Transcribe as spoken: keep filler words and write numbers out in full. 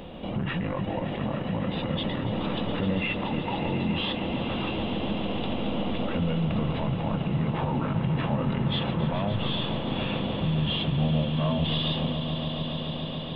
Keeping up all tonight when it says to finish, close. And then the fun part, you get programming for these. For the mouse, use normal mouse.